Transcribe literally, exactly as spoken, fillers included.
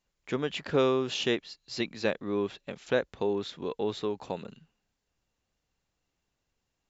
Geometrical shapes zigzag roofs and flagpoles were also common.